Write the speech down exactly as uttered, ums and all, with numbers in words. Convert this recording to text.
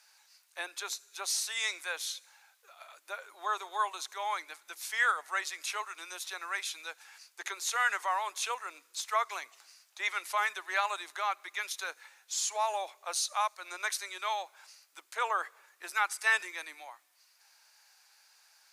And just, just seeing this, uh, the, where the world is going, the, the fear of raising children in this generation, the, the concern of our own children struggling to even find the reality of God begins to swallow us up. And the next thing you know, the pillar is not standing anymore.